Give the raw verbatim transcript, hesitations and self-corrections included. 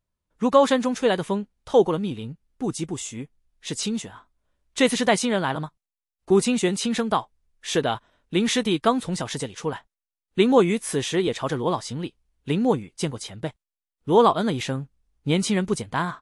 如高山中吹来的风，透过了密林，不疾不徐。是清玄啊，这次是带新人来了吗？古清玄轻声道：“是的，林师弟刚从小世界里出来。”林墨雨此时也朝着罗老行礼。林墨雨见过前辈。罗老嗯了一声：“年轻人不简单啊。”